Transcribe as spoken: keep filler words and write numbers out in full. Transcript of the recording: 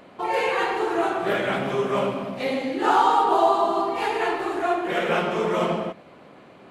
¡Qué gran turrón! ¡Qué gran turrón! El lobo, qué gran turrón. ¡Qué gran turrón!